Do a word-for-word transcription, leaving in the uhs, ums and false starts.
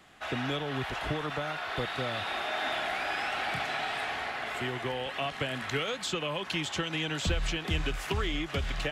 the middle with the quarterback, but uh, field goal up and good. So the Hokies turn the interception into three, but the